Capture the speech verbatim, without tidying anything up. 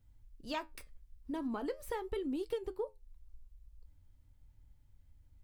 యాక్! నా మలం శాంపిల్ మీకెందుకు?